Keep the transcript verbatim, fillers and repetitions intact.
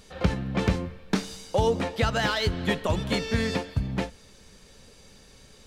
Au cabaret du temps qui pue,